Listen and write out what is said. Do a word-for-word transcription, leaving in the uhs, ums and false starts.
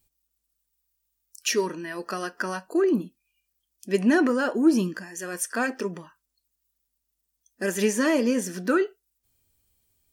Черная около колокольни видна была узенькая заводская труба. Разрезая лес вдоль,